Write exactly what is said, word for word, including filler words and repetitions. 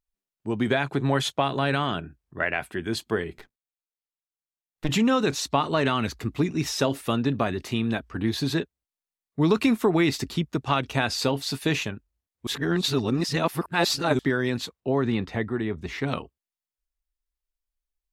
We'll be back with more Spotlight On right after this break. Did you know that Spotlight On is completely self-funded by the team that produces it? We're looking for ways to keep the podcast self-sufficient, experience or the integrity of the show.